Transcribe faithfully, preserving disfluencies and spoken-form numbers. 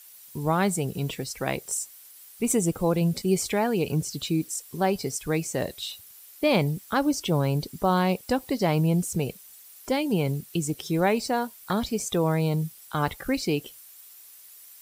rising interest rates. This is according to the Australia Institute's latest research. Then I was joined by Doctor Damien Smith. Damien is a curator, art historian, art critic,